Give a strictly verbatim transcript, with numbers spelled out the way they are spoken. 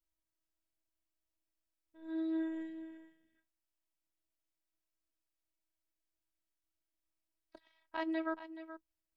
Mm, I never, I never.